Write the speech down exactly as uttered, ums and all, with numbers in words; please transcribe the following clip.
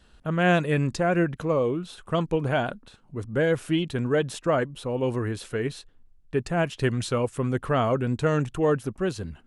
A man in tattered clothes, crumpled hat, with bare feet and red stripes all over his face, detached himself from the crowd and turned towards the prison.